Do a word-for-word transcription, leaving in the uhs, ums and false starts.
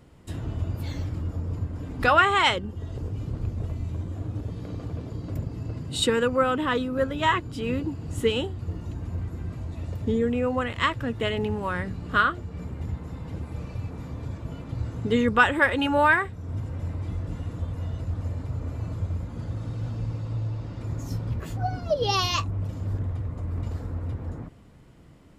Go ahead. Show the world how you really act, Jude. See? You don't even want to act like that anymore, huh? Does your butt hurt anymore? Quiet.